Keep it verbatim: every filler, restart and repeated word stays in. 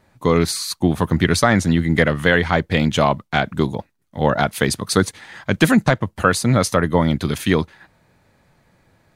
go to school for computer science and you can get a very high-paying job at Google or at Facebook. So it's a different type of person that started going into the field.